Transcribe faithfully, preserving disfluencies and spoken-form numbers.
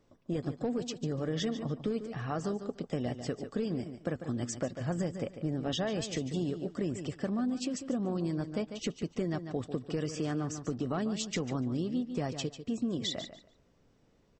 Янукович і його режим готують газову капітуляцію України, переконує експерт газети. Він вважає, що дії українських керманичів спрямовані на те, щоб піти на поступки росіянам в сподіванні, що вони віддячать пізніше.